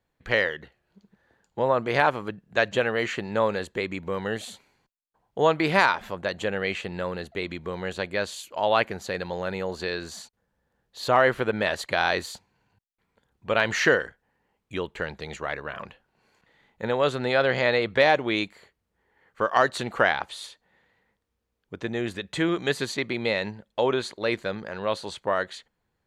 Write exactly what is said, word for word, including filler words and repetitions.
Paired. Well, on behalf of that generation known as baby boomers, well, on behalf of that generation known as baby boomers, I guess all I can say to millennials is, sorry for the mess, guys, but I'm sure you'll turn things right around. And it was, on the other hand, a bad week for arts and crafts, with the news that two Mississippi men, Otis Latham and Russell Sparks,